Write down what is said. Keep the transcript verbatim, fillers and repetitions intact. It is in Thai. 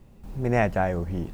ไม่แน่ใจว่ะพี่